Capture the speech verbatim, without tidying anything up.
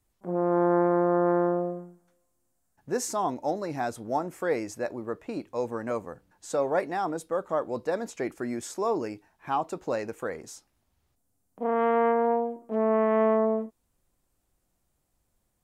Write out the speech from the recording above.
This song only has one phrase that we repeat over and over. So right now, Miss Burkhart will demonstrate for you slowly how to play the phrase.